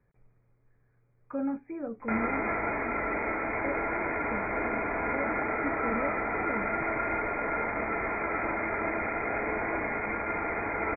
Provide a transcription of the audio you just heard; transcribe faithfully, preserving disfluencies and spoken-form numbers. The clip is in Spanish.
conocido como